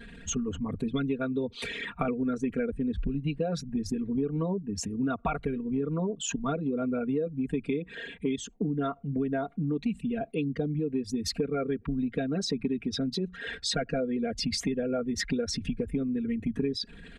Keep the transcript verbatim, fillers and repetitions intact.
Los martes van llegando algunas declaraciones políticas desde el gobierno, desde una parte del gobierno. Sumar, Yolanda Díaz, dice que es una buena noticia. En cambio, desde Esquerra Republicana se cree que Sánchez saca de la chistera la desclasificación del veintitrés